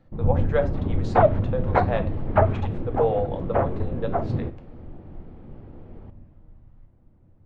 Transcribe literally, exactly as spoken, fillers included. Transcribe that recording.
With what address did he receive Turtle's head, pushed it from the ball on the pointed end of the stick?